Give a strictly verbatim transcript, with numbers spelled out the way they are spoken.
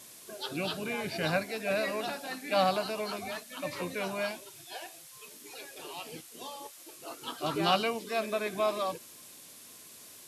जो पूरी शहर के जो है रोड, क्या हालत है रोडों की, सब टूटे हुए हैं। अब नाले के अंदर एक बार